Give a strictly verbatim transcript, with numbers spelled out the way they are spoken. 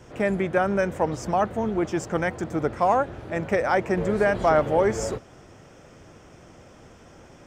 Can be done then from a smartphone, which is connected to the car, and I can do that via voice.